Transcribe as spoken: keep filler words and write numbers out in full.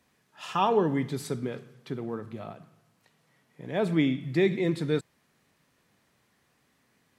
How are we to submit to the Word of God? And as we dig into this,